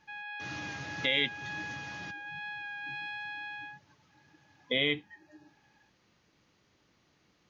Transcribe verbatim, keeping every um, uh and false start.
eight, eight,